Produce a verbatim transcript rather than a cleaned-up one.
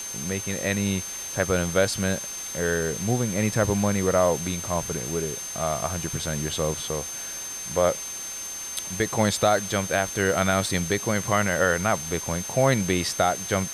making any type of investment or moving any type of money without being confident with it uh, one hundred percent yourself. So, but Bitcoin stock jumped after announcing Bitcoin partner, or not Bitcoin, Coinbase stock jumped